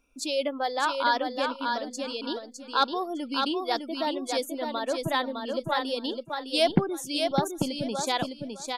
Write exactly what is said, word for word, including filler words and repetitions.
చేయడం వల్ల ఆరోగ్యానికి మంచిది అని, అపోహలు వీడి రక్తదానం చేసిన మరో ప్రాణం నిలపాలి అని ఏపూరి శ్రీనివాస్ పిలుపునిచ్చారు.